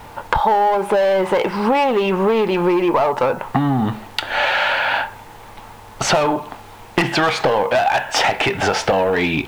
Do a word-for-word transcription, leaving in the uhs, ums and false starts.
pauses. It's really, really, really well done. Mm. So, is there a story? I take it there's a story